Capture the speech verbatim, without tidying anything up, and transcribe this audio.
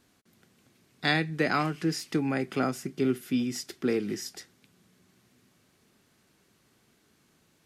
Add the artist to my Classical Feast playlist.